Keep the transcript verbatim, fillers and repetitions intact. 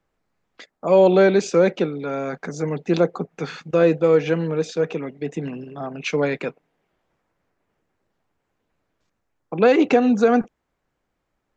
اه والله لسه واكل، آه، كان زي ما قلت لك كنت في دايت بقى والجيم، لسه واكل وجبتي من آه، من شويه كده. والله كان زي ما انت